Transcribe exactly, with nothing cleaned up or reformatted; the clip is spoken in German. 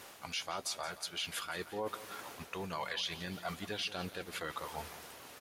am Schwarzwald zwischen Freiburg und Donaueschingen am Widerstand der Bevölkerung.